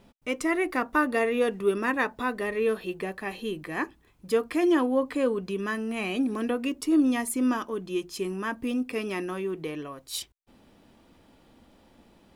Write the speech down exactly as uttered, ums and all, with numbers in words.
E tarik apar gariyo dwe mar apar gariyo higa ka higa, Jo-Kenya wuok e udi mang'eny mondo gitim nyasi mar odiechieng' ma piny Kenya noyude loch.